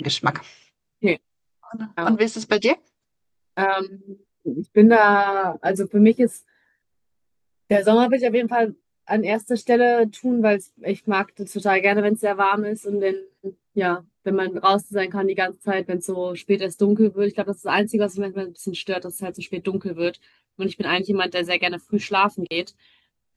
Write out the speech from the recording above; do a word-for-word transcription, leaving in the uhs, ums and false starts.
Geschmack. Okay. Und, ja. und wie ist es bei dir? Ähm, ich bin da, also für mich ist der Sommer will ich auf jeden Fall an erster Stelle tun, weil ich mag das total gerne, wenn es sehr warm ist und wenn, ja, wenn man raus sein kann die ganze Zeit, wenn es so spät erst dunkel wird. Ich glaube, das ist das Einzige, was mich manchmal ein bisschen stört, dass es halt so spät dunkel wird. Und ich bin eigentlich jemand, der sehr gerne früh schlafen geht.